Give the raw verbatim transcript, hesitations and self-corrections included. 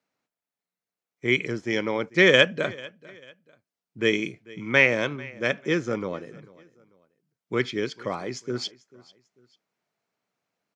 He is the anointed, the man that is anointed, which is Christ. This